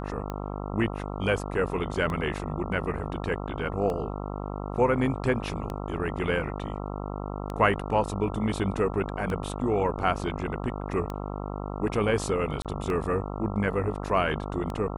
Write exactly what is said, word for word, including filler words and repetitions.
structure, which less careful examination would never have detected at all, for an intentional irregularity, quite possible to misinterpret an obscure passage in a picture, which a less earnest observer would never have tried to interpret.